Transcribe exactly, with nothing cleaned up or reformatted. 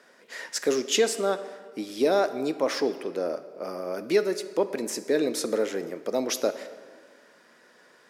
Скажу честно, я не пошел туда обедать по принципиальным соображениям, потому что